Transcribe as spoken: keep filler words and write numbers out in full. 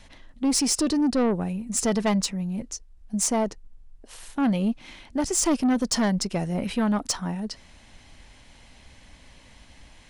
Lucy stood in the doorway instead of entering it, and said, "Funny, let us take another turn together if you're not tired."